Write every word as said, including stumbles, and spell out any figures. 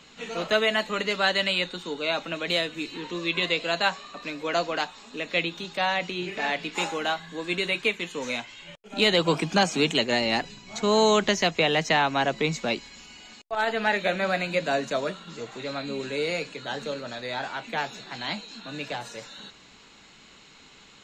तो तब है ना थोड़ी देर बाद है ना ये तो सो गया, अपने बढ़िया यूट्यूब वीडियो देख रहा था, अपने घोड़ा घोड़ा लकड़ी की काटी काटी पे घोड़ा, वो वीडियो देख के फिर सो गया। ये देखो कितना स्वीट लग रहा है यार, छोटा सा प्याला चा हमारा प्रिंस भाई। तो आज हमारे घर में बनेंगे दाल चावल, जो पूजा मम्मी बोल रही है कि दाल चावल बना दो यार। आप क्या हाथ से खाना है? मम्मी के हाथ से।